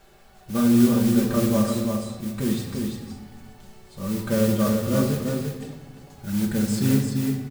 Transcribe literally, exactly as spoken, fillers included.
Value ali da canvas increased. So you can drag it and you can see